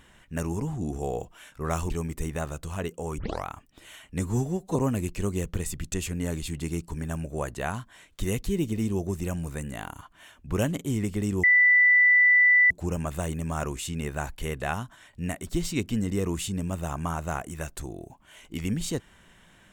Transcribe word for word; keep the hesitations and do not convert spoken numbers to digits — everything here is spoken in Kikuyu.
naruo rũhuho rũrahũthĩrwo mita ithathatũ harĩ o itũũra. Nĩguo gũkorwo na gĩkĩro gĩa precipitation ya gĩcunjĩ gĩa ikũmi na mũgwanja kĩrĩa kĩrĩgĩrĩirwo gũthira mũthenya, mbura nĩ ĩrĩgĩrĩirwo kura mathaa-inĩ ma rũcinĩ thaa kenda na ikĩe cigĩkinyĩria rũcinĩ mathaa ma thaa ithatũ. Ithimi cia